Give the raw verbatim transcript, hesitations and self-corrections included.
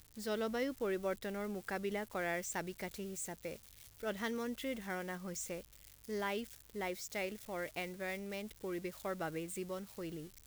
জলবায়ু পৰিৱৰ্তনৰ মোকাবিলা কৰাৰ চাবিকাঠি হিচাপে প্ৰধানমন্ত্ৰীৰ ধাৰণা হৈছে লাইফ লাইফষ্টাইল ফৰ এনভাইৰণমেণ্ট পৰিৱেশৰ বাবে জীৱনশৈলী।